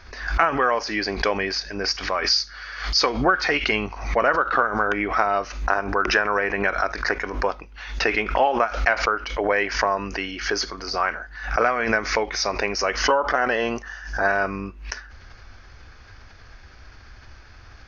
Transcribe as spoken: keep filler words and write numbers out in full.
And we're also using dummies in this device. So we're taking whatever camera you have and we're generating it at the click of a button, taking all that effort away from the physical designer, allowing them to focus on things like floor planning, um,